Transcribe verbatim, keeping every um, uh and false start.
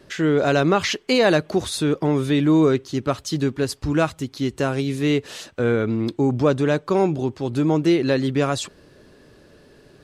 À la marche et à la course en vélo qui est partie de Place Poulart et qui est arrivée euh, au bois de la Cambre pour demander la libération